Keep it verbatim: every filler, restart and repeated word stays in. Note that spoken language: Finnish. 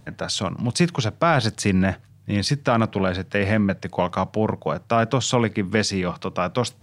ja tässä on. Mutta sitten kun sä pääset sinne, niin sitten aina tulee se, että ei hemmetti, kun alkaa purkua. Tai tuossa olikin vesijohto tai tuosta